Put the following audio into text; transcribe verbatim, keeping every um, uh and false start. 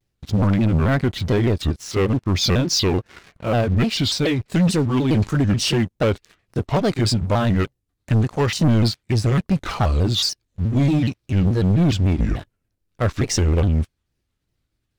This morning in America today, it's at seven percent, so uh, it makes you say things are really in pretty good shape, but the public isn't buying it. And the question is, is that because we in the news media are fixated on